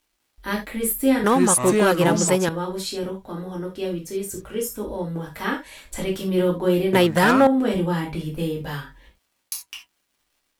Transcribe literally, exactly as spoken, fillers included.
Akristiano makũngũagĩra mũthenya wa gũciarwo kwa mũhonokia witũ Yesu Kristo o mwaka tarĩki mĩrongo ĩrĩ na ithano mweri wa Dithemba.